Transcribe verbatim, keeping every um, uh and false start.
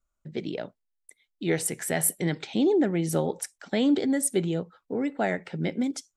video. Your success in obtaining the results claimed in this video will require commitment